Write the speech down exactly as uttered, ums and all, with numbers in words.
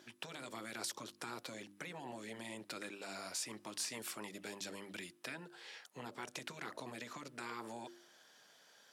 cultura dopo aver ascoltato il primo movimento della Simple Symphony di Benjamin Britten, una partitura, come ricordavo,